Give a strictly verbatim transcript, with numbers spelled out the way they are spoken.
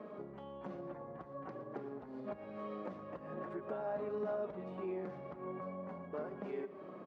And everybody loved it here, but you.